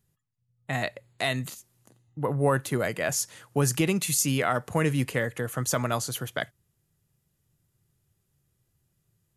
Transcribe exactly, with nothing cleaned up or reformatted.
uh, and War two, I guess, was getting to see our point of view character from someone else's perspective.